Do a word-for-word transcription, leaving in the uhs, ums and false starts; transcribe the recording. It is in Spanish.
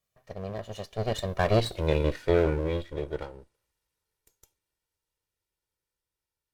Terminó sus estudios en París en el Liceo Louis le Grand.